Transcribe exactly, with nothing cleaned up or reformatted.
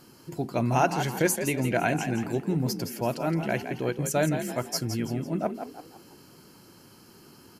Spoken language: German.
Die programmatische Festlegung der einzelnen Gruppen musste fortan gleichbedeutend sein mit Fraktionierung und Ab